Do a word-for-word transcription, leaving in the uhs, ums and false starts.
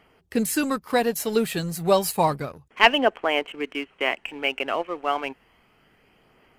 Consumer Credit Solutions, Wells Fargo. Having a plan to reduce debt can make an overwhelming